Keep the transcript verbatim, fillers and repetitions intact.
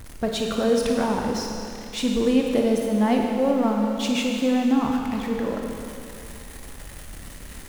But she closed her eyes. She believed that as the night wore on, she should hear a knock at her door.